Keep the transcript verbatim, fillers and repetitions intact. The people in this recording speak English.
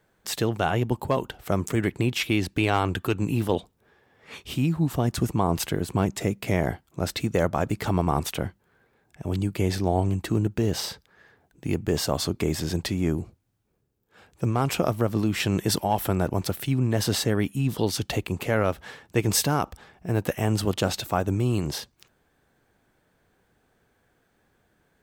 Still valuable quote from Friedrich Nietzsche's Beyond Good and Evil. He who fights with monsters might take care, lest he thereby become a monster. And when you gaze long into an abyss, the abyss also gazes into you. The mantra of revolution is often that once a few necessary evils are taken care of, they can stop, and that the ends will justify the means.